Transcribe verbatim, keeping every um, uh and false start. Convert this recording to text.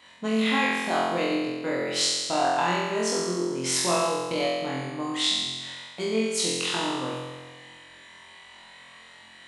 My heart felt ready to burst, but I resolutely swallowed back my emotion and answered calmly,